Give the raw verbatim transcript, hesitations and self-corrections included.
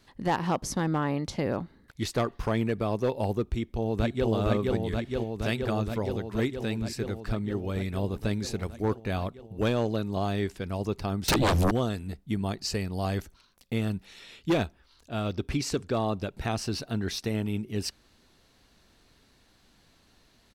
that helps my mind too. You start praying about the, all the people that you love, and you thank God for all the great things that have come your way and all the things that have worked out well in life and all the times that you've won, you might say, in life. And yeah, uh, the peace of God that passes understanding is